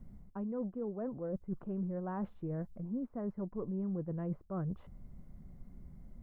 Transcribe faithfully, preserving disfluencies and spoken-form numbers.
I know Gil Wentworth, who came here last year, and he says he'll put me in with a nice bunch.